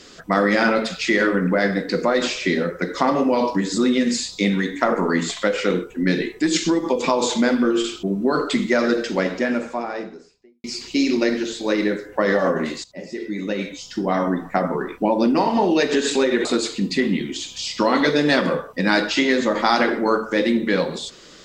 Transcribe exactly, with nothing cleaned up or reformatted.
Mariano to chair and Wagner to vice chair, the Commonwealth Resilience in Recovery Special Committee. This group of House members will work together to identify the state's key legislative priorities as it relates to our recovery. While the normal legislative process continues, stronger than ever, and our chairs are hard at work vetting bills,